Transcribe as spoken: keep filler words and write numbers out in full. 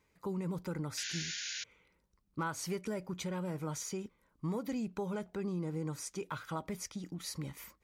jakou nemotorností. Má světlé kučeravé vlasy, modrý pohled plný nevinnosti a chlapecký úsměv.